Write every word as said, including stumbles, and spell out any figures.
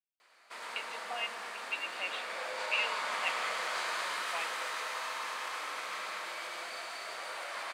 It defines the communication field, network, cycle.